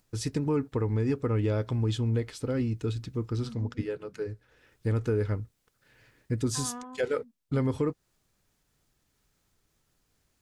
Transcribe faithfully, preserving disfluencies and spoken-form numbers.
Sí tengo el promedio, pero ya como hice un extra y todo ese tipo de cosas como que ya no te, ya no te dejan. Entonces, Ah, ya la, la mejor